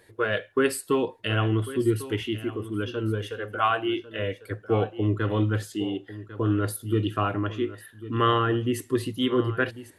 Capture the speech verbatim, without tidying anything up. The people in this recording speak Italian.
Que questo era uno studio specifico sulle cellule cerebrali e che può comunque evolversi con studio di farmaci, ma il dispositivo di per